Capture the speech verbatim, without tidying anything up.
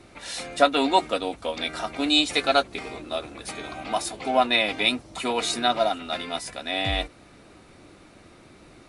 ちゃんと動くかどうかをね、確認してからっていうことになるんですけども、まあそこはね、勉強しながらになりますかね。